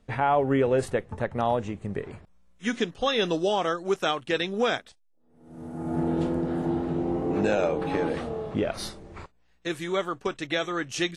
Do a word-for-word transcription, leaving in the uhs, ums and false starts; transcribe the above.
how realistic the technology can be. You can play in the water without getting wet. No kidding. Yes. If you ever put together a jigsaw